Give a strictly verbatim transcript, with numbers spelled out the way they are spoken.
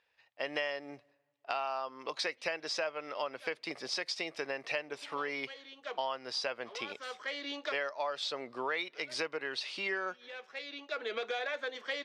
And then um, looks like ten to seven on the fifteenth and sixteenth, and then ten to three on the seventeenth. There are some great exhibitors here.